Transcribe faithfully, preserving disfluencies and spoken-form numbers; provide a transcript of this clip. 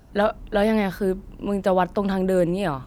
แล้วแล้วยังไงคือมึงจะวัดตรงทางเดินงี้เหรอ